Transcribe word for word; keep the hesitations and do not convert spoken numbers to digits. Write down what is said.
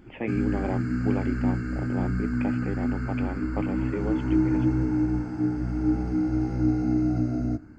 Seguí una gran popularitat en l'àmbit castellanoparlant per les seues primeres obres.